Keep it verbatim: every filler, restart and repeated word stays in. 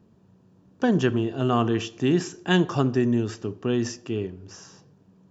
Benjamin acknowledged this and continues to play games